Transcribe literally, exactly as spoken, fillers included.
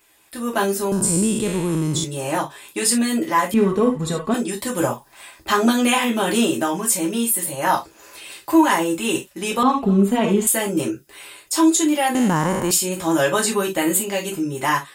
유튜브 방송 재미있게 보고 있는 중이에요. 요즘은 라디오도 무조건 유튜브로. 박막내 할머니 너무 재미있으세요. 콩 아이디 리버 공사일사님. 청춘이라는 말의 뜻이 더 넓어지고 있다는 생각이 듭니다.